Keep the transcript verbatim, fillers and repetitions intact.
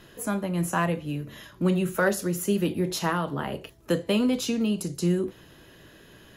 Something inside of you, when you first receive it, you're childlike. The thing that you need to do